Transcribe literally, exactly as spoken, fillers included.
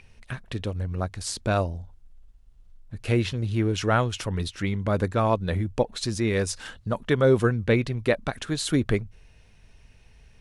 acted on him like a spell. Occasionally he was roused from his dream by the gardener, who boxed his ears, knocked him over, and bade him get back to his sweeping.